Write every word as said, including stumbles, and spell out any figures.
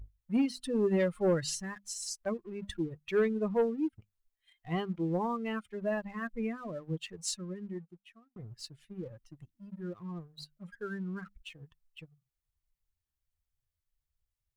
These two therefore sat stoutly to it during the whole evening, and long after that happy hour which had surrendered the charming Sophia to the eager arms of her enraptured John.